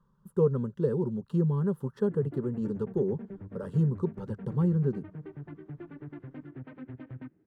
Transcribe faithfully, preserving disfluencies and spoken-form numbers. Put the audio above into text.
டோர்னமெண்ட்ல ஒரு முக்கியமான food shot அடிக்க வேண்டி இருந்தப்போ ரஹீமுக்கு பதட்டமா இருந்தது.